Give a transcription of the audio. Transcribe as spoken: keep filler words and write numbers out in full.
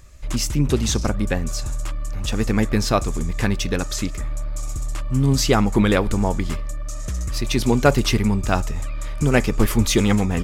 Istinto di sopravvivenza. Non ci avete mai pensato voi meccanici della psiche? Non siamo come le automobili. Se ci smontate ci rimontate. Non è che poi funzioniamo meglio.